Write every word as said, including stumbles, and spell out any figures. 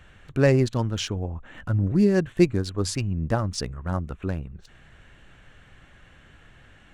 blazed on the shore, and weird figures were seen dancing around the flames.